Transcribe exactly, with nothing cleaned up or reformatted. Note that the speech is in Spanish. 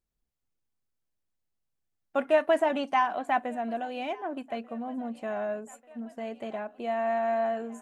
Porque pues ahorita, o sea, pensándolo bien, ahorita hay como muchas, no sé, terapias